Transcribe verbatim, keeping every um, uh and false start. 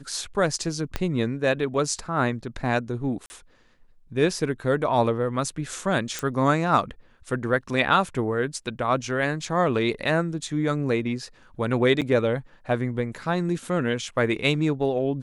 expressed his opinion that it was time to pad the hoof. This, it occurred to Oliver, must be French for going out, for directly afterwards the Dodger and Charlie and the two young ladies went away together, having been kindly furnished by the amiable old